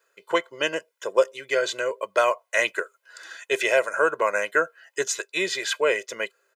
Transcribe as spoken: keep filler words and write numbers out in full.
A quick minute to let you guys know about Anchor. If you haven't heard about Anchor, it's the easiest way to make